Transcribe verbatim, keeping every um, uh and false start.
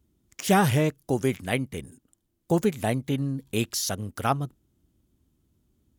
क्या है Covid nineteen? Covid nineteen एक संक्रामक